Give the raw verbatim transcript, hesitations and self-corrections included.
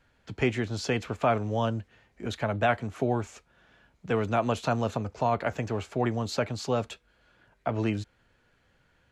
The Patriots and Saints were five and one. It was kind of back and forth. There was not much time left on the clock. I think there was forty-one seconds left. I believe